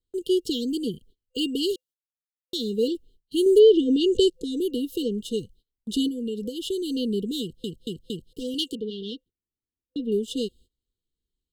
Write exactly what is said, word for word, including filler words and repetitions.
की ચાંદની એ બે આવેલ હિન્દી રોમેન્ટિક કોમેડી ફિલ્મ છે, જેનું નિર્દેશન અને નિર્માણ કર્ણિક દ્વારા આવ્યું છે.